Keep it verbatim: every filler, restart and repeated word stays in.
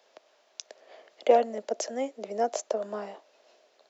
реальные пацаны двенадцатого мая